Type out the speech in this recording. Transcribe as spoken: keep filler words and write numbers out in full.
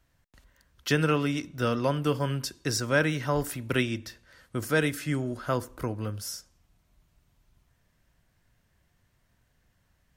Generally, the Londonhund is a very healthy breed with very few health problems.